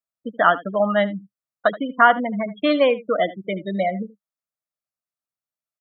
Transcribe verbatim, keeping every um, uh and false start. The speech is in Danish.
altså hvor man præcis har det, men han tillægger jo altså den bemærkelse,